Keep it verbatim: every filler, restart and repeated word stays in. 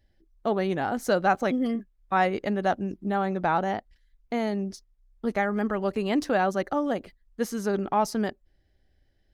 Elena. So that's like mm-hmm. I ended up knowing about it. And like I remember looking into it, I was like, oh, like this is an awesome